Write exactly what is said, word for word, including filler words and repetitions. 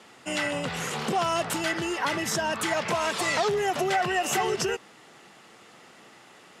Party me and me shawty a party. A rave, we a rave, so we drink.